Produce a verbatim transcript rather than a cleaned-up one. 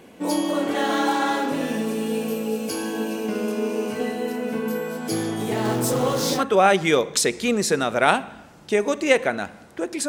Uko nami, yatosha. Το Άγιο ξεκίνησε να δρά και εγώ τι έκανα? Του έκλεισα